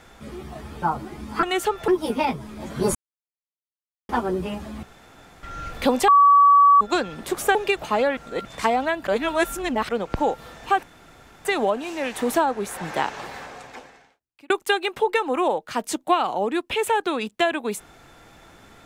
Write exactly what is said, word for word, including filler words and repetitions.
한해 선풍기된 경찰 은 축산기 과열 다양한 것을 나눠놓고 화재 원인을 조사하고 있습니다. 기록적인 폭염으로 가축과 어류 폐사도 잇따르고 있습니다.